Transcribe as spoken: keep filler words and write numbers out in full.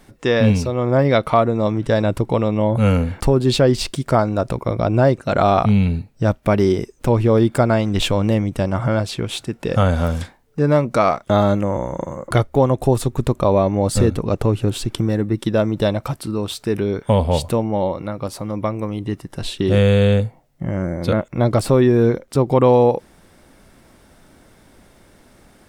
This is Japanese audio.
で、うん、その何が変わるのみたいなところの、うん、当事者意識感だとかがないから、うん、やっぱり投票行かないんでしょうねみたいな話をしてて、はいはい、でなんかあの学校の校則とかはもう生徒が投票して決めるべきだみたいな活動してる人もなんかその番組に出てたし、へー、うん、な, なんかそういうところ